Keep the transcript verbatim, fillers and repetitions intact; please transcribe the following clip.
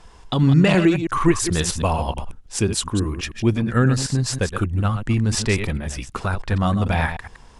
"A Merry Christmas, Bob," said Scrooge, with an earnestness that could not be mistaken as he clapped him on the back.